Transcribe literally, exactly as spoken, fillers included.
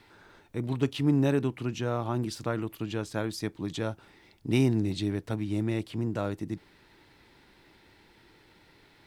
E burada kimin nerede oturacağı, hangi sırayla oturacağı, servis yapılacağı, ne yenileceği ve tabii yemeğe kimin davet edildiği